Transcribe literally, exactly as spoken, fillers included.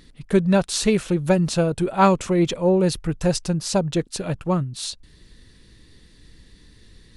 He could not safely venture to outrage all his Protestant subjects at once.